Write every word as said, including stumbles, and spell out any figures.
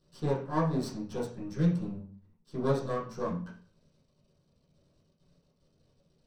He had obviously just been drinking. He was not drunk.